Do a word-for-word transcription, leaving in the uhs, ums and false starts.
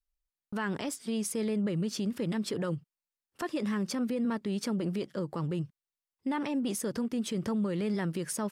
Vàng ét gi xê lên bảy mươi chín phẩy năm triệu đồng. Phát hiện hàng trăm viên ma túy trong bệnh viện ở Quảng Bình. Nam em bị Sở Thông tin Truyền thông mời lên làm việc sau